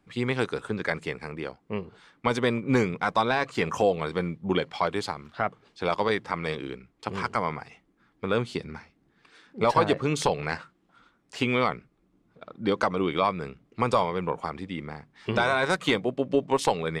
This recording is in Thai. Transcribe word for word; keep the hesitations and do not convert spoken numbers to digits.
พี่ไม่เคยเกิดขึ้นจากการเขียนครั้งเดียวมันจะเป็นหนึ่งอ่ะตอนแรกเขียนโครงอ่ะจะเป็นบุลเลต์พอยต์ด้วยซ้ำเสร็จแล้วก็ไปทำในอย่างอื่นสักพักกลับมาใหม่มันเริ่มเขียนใหม่แล้วก็อย่าเพิ่งส่งนะทิ้งไว้ก่อนเดี๋ยวกลับมาดูอีกรอบหนึ่งมันจะออกมาเป็นบทความที่ดีมากแต่อะไรถ้าเขียนปุ๊บปุ๊บปุ๊บส่งเลย